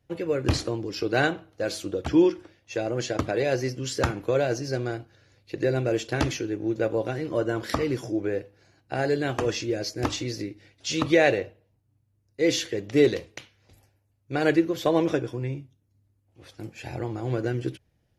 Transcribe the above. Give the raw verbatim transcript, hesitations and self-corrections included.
که وارد استانبول شدم در سوداتور، شهرام شب‌پره عزیز، دوست همکار عزیز من که دلم براش تنگ شده بود و واقعا این آدم خیلی خوبه، اهل نه حاشیه است نه چیزی، جیگره، عشق، دله. من دید گفت سامان میخوای بخونی؟ گفتم شهرام من اومدم اینجا